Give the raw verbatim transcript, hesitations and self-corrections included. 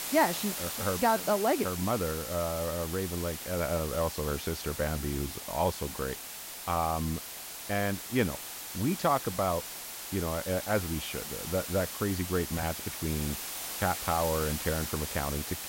Yeah, she her, got a leg. Her mother, uh, Raven Lake, uh, also her sister Bambi, who's also great. Um, and, you know, we talk about, you know, as we should, that, that crazy great match between Cat Power and Taryn from Accounting to